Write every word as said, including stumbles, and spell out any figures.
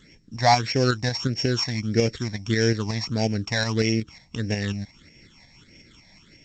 drive shorter distances so you can go through the gears at least momentarily, and then